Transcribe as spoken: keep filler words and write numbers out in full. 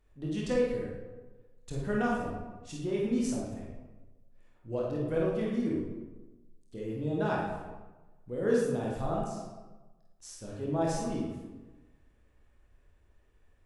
Did you take her? Took her nothing. She gave me something. What did Gretel give you? Gave me a knife. Where is the knife, Hans? Stuck in my sleeve.